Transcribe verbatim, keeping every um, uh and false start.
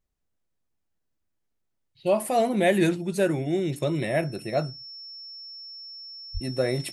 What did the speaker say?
Só falando merda, ligando pro zero um falando merda, tá ligado? E daí,